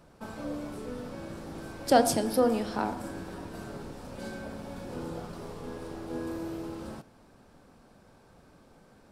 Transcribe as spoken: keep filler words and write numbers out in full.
叫前座女孩。